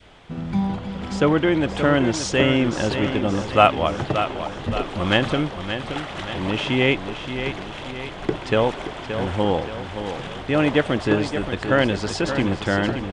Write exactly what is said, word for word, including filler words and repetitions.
So we're doing the turn the same as we did on the flat water. Momentum, momentum, initiate, tilt, and hold. The only difference is that the current is assisting the turn,